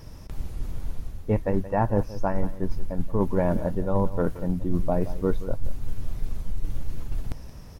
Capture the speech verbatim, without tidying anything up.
If a data scientist can program, a developer can do vice versa.